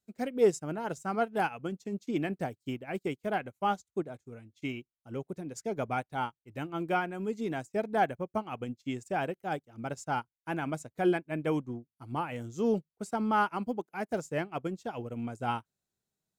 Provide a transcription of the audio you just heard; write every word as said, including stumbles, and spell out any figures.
An karɓe sana'ar samar da abincin ci nan take da ake kira da fast food a turance a lokutan da suka gabata. Idan an ga namiji na sayar da dafaffen abinci sai a rika kyamarsa, ana masa kallon ɗan daudu. Amma a yanzu kusan ma an fi buƙatar sayan abinci a wurin maza.